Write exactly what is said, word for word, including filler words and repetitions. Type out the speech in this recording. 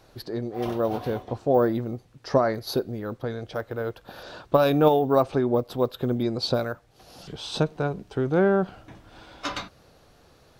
Just in, in relative, before I even try and sit in the airplane and check it out. But I know roughly what's what's going to be in the center. Just set that through there.